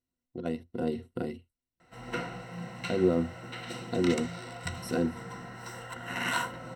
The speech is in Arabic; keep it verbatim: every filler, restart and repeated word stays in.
ايوه ايوه ايوه. حلو أوي. حلو أوي. اسألني.